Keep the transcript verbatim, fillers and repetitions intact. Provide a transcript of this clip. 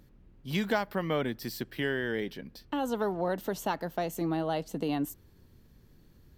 You got promoted to superior agent. As a reward for sacrificing my life to the ends.